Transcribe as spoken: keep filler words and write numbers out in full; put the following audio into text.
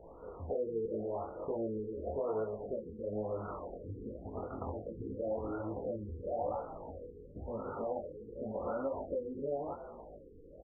everything like clean, clear, more,